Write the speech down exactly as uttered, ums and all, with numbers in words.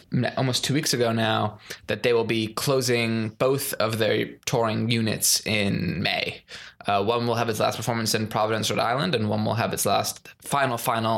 almost two weeks ago now that they will be closing both of their touring units in May. Uh, one will have its last performance in Providence, Rhode Island, and one will have its last final, final